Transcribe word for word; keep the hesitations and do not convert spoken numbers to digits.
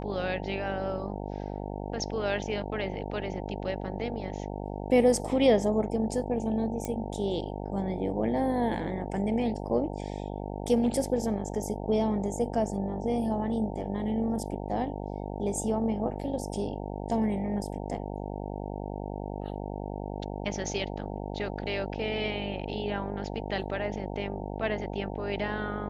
pudo haber llegado, pues pudo haber sido por ese, por ese tipo de pandemias. Pero es curioso porque muchas personas dicen que cuando llegó la, la pandemia del COVID, que muchas personas que se cuidaban desde casa y no se dejaban internar en un hospital, les iba mejor que los que estaban en un hospital. Eso es cierto. Yo creo que ir a un hospital para ese, tem- para ese tiempo era